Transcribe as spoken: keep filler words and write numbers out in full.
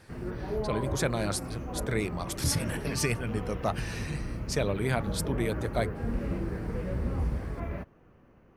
Se oli niin kuin sen ajan striimausta siinä, siinä niin tota, siellä oli ihan studiot ja kaikki.